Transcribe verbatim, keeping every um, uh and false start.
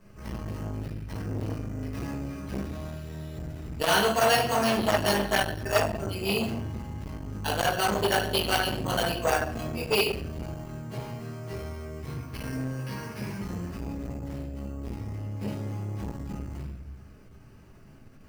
Jangan lupa like, komen, share, dan subscribe ini agar kamu tidak ketinggalan info dari buat Oke.